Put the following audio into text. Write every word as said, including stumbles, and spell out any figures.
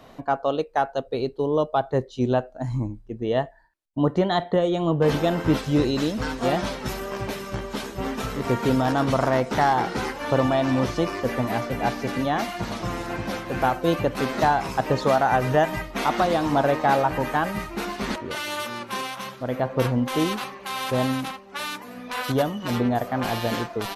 Katolik K T P itu lo pada jilat gitu ya. Kemudian ada yang membagikan video ini ya, bagaimana mereka bermain musik sedang asik-asiknya, tetapi ketika ada suara azan, apa yang mereka lakukan? Ya, mereka berhenti dan diam mendengarkan azan itu.